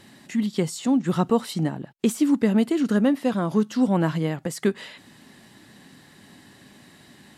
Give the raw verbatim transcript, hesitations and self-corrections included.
publication du rapport final. Et si vous permettez, je voudrais même faire un retour en arrière, parce que